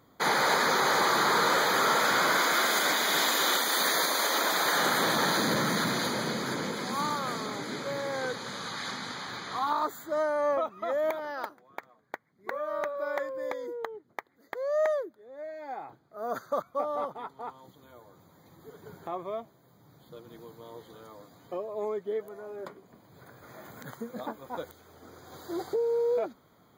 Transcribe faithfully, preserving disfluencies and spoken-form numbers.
Awesome! Yeah! Wow. Yeah, baby! Woo! Yeah! Oh. seventy-one miles an hour. How far? seventy-one miles an hour. Oh, only gave another.